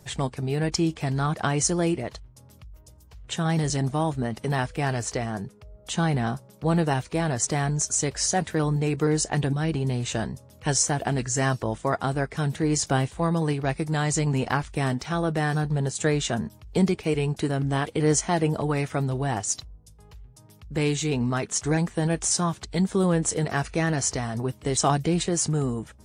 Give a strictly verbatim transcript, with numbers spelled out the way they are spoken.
international community cannot isolate it. China's involvement in Afghanistan. China, one of Afghanistan's six central neighbors and a mighty nation, has set an example for other countries by formally recognizing the Afghan Taliban administration, indicating to them that it is heading away from the West. Beijing might strengthen its soft influence in Afghanistan with this audacious move,